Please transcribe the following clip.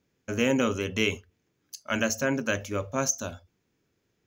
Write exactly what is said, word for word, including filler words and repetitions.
At the end of the day, understand that your pastor